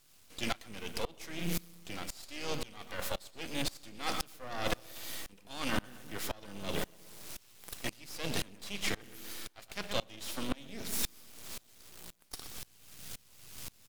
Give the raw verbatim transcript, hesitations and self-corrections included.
Do not commit adultery, do not steal, do not bear false witness, do not defraud, and honor your father and mother. And he said to him, Teacher, I've kept all these from my youth.